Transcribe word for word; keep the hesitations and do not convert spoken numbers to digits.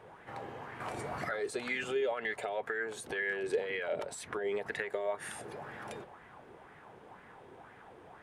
Alright, so usually on your calipers there's a uh, spring at the takeoff.